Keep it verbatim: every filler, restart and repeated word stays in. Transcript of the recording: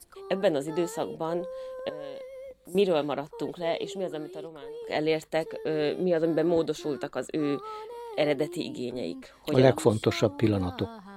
Ebben az időszakban miről maradtunk le, és mi az, amit a románok elértek, mi az, amiben módosultak az ő eredeti igényeik. Hogyan? A legfontosabb pillanatok.